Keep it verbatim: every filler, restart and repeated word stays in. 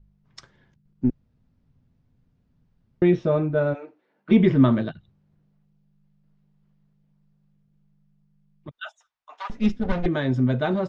Sondern Riebisselmarmelade. Und das, und das isst du dann gemeinsam, weil dann hast